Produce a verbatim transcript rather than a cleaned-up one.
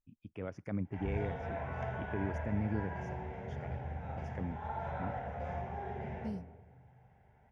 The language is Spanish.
y, y que básicamente llegas y, y te digo, está en medio de la selva, básicamente, ¿no? Sí.